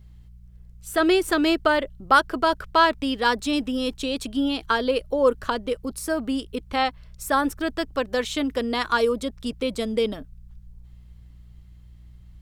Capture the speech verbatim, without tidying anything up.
समें समें पर बक्ख बक्ख भारती राज्यें दियें चेचगियें आह्‌ले होर खाद्य उत्सव बी इत्थै सांस्कृतक प्रदर्शन कन्नै आयोजत कीते जंदे न।